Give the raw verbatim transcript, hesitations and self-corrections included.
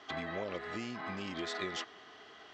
to be one of the neatest instruments.